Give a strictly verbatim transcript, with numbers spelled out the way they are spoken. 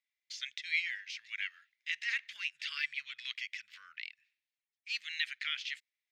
than two years or whatever. At that point in time, you would look at converting, even if it cost you